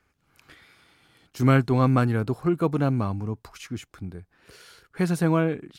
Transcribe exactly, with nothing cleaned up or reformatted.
주말 동안만이라도 홀가분한 마음으로 푹 쉬고 싶은데 회사 생활